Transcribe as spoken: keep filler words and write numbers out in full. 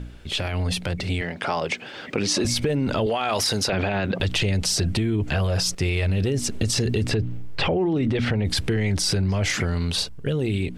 I only spent a year in college, but it's it's been a while since I've had a chance to do L S D, and it is it's a, it's a totally different experience than mushrooms. Really,